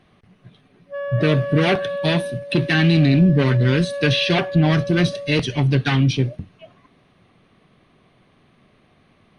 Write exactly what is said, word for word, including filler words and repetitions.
The Broch of Kittanningen borders the short northwest edge of the township.